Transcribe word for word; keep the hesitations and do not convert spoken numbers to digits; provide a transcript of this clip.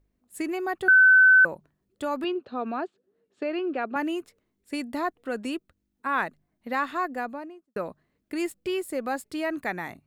ᱥᱤᱱᱮᱢᱟᱴᱳᱜᱨᱟᱯᱷᱟᱨ ᱫᱚ ᱴᱚᱵᱤᱱ ᱛᱷᱚᱢᱟᱥ, ᱥᱮᱨᱮᱧ ᱜᱟᱵᱟᱱᱤᱡ ᱥᱤᱫᱽᱫᱟᱨᱛᱷᱚ ᱯᱨᱚᱫᱤᱯ ᱟᱨ ᱨᱟᱦᱟ ᱜᱟᱵᱟᱱᱤᱡ ᱫᱚ ᱠᱨᱤᱥᱴᱤ ᱥᱮᱵᱟᱥᱴᱤᱭᱟᱱ ᱠᱟᱱᱟᱭ ᱾